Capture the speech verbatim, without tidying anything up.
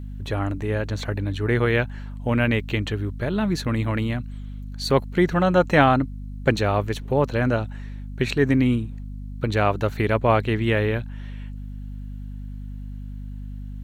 ਜਾਣਦੇ ਆ ਜਾਂ ਸਾਡੇ ਨਾਲ ਜੁੜੇ ਹੋਏ ਆ, ਉਹਨਾਂ ਨੇ ਇੱਕ ਇੰਟਰਵਿਊ ਪਹਿਲਾਂ ਵੀ ਸੁਣੀ ਹੋਣੀ ਆ। ਸੁਖਪ੍ਰੀਤ ਹੋਣਾ ਦਾ ਧਿਆਨ ਪੰਜਾਬ ਵਿੱਚ ਬਹੁਤ ਰਹਿੰਦਾ। ਪਿਛਲੇ ਦਿਨੀਂ ਪੰਜਾਬ ਦਾ ਫੇਰਾ ਪਾ ਕੇ ਵੀ ਆਏ ਆ।